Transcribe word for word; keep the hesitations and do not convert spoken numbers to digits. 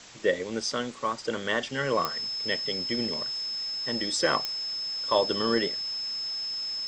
day when the sun crossed an imaginary line connecting due north and due south, called the meridian.